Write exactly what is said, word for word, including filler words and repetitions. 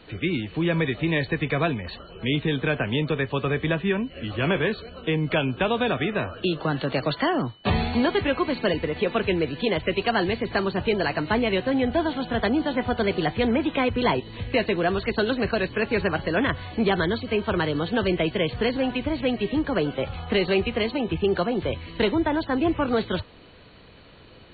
Decidí y fui a Medicina Estética Balmes. Me hice el tratamiento de fotodepilación y ya me ves, encantado de la vida. ¿Y cuánto te ha costado? No te preocupes por el precio, porque en Medicina Estética Balmes estamos haciendo la campaña de otoño en todos los tratamientos de fotodepilación médica Epilife. Te aseguramos que son los mejores precios de Barcelona. Llámanos y te informaremos. noventa y tres, trescientos veintitrés, veinticinco veinte. trescientos veintitrés, veinticinco veinte. Pregúntanos también por nuestros...